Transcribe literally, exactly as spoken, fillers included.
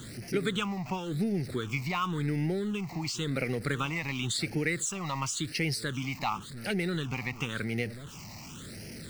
Lo vediamo un po' ovunque, viviamo in un mondo in cui sembrano prevalere l'insicurezza e una massiccia instabilità, almeno nel breve termine.